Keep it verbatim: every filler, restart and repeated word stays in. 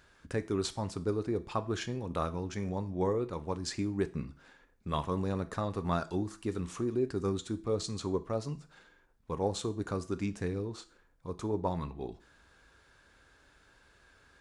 take the responsibility of publishing or divulging one word of what is here written, not only on account of my oath given freely to those two persons who were present, but also because the details are too abominable.